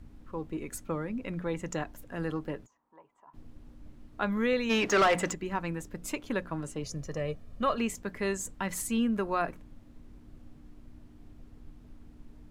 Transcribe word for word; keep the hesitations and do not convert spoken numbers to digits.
we'll be exploring in greater depth a little bit later. I'm really delighted to be having this particular conversation today, not least because I've seen the work